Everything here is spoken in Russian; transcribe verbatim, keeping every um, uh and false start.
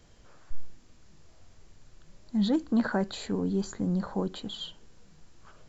жить не хочу если не хочешь